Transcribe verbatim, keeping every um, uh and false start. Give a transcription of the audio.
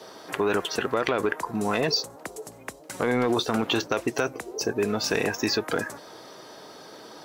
poder observarla, a ver cómo es. A mí me gusta mucho este hábitat, se ve, no sé, así súper